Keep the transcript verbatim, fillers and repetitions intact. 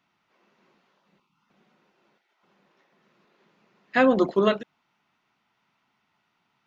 হ্যাঁ বন্ধু, খুলনার দিকে